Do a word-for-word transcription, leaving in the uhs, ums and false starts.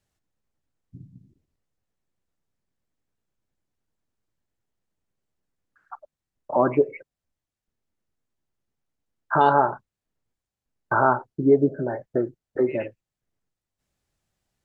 और जो, हाँ हाँ हाँ, ये भी सुना है, सही सही कह रहे हैं।